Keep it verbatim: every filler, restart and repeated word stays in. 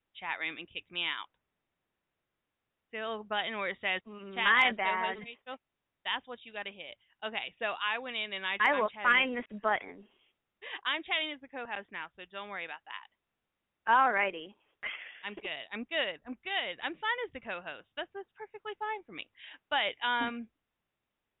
chat room and kicked me out. See the little button where it says chat My bad. Rachel? That's what you got to hit. Okay, so I went in and I... I will find this button. I'm chatting as the co-host now, so don't worry about that. Alrighty. I'm good. I'm good. I'm good. I'm fine as the co-host. That's that's perfectly fine for me. But um,